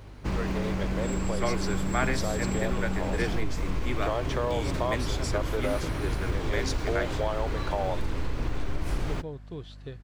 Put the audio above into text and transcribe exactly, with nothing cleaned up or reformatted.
Sols els mares senten una tendresa instintiva i immensa per fi des del moment que naixen.